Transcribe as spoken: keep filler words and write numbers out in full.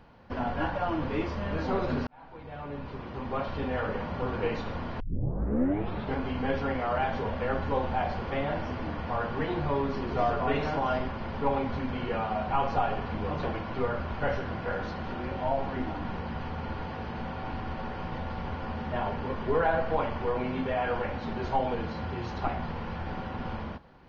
Uh, that down in the basement? This hose is halfway down into the combustion area for the basement. It's going to be measuring our actual airflow past the fans. Our green hose is our baseline going to the uh, outside, if you will, okay. So we can do our pressure comparison. So we all green on. Now, we're at a point where we need to add a ring, so this home is, is tight.